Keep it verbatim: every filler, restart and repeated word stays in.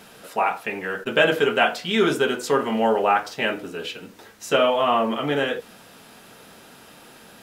flat finger. The benefit of that to you is that it's sort of a more relaxed hand position. So um, I'm going to